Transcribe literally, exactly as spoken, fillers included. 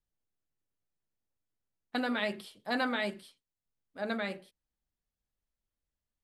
انا معاكي انا معاكي انا معاكي